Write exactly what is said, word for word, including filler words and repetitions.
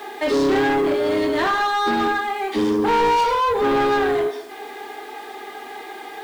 Shouldn't I?